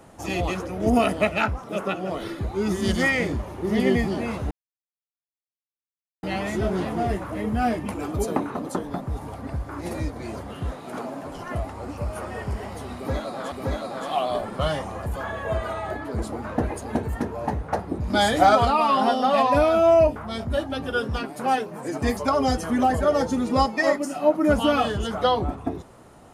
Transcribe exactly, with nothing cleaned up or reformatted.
Said this the one. That's the one. This is it. This is it. Ain't nothing. Ain't nothing. I'm gonna tell you. I'm gonna tell you like this. It is big. Oh man. Man, hello, hello. Man, they making us knock twice. It's Dick's Donuts. If you like donuts, you just love Dick's. Open, open us up. Let's go.